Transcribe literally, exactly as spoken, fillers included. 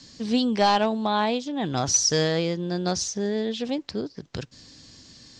vingaram mais na nossa, na nossa juventude, porque